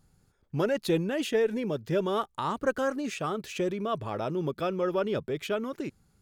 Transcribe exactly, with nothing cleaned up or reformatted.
મને ચેન્નઈ શહેરની મધ્યમાં આ પ્રકારની શાંત શેરીમાં ભાડાનું મકાન મળવાની અપેક્ષા નહોતી.